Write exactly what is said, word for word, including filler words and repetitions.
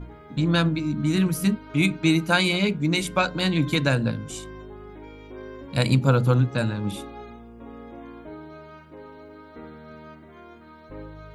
Bilmem bi- bilir misin? Büyük Britanya'ya güneş batmayan ülke derlermiş. Yani imparatorluk derlermiş.